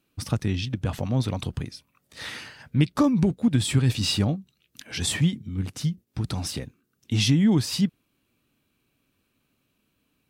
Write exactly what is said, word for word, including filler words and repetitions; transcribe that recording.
stratégie de performance de l'entreprise. Mais comme beaucoup de surefficients, je suis multipotentiel. Et j'ai eu aussi